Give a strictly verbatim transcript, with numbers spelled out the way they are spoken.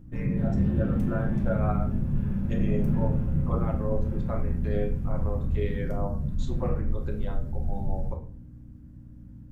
eh, astilla la plancha, eh, con, con arroz, justamente arroz que era súper rico, tenía como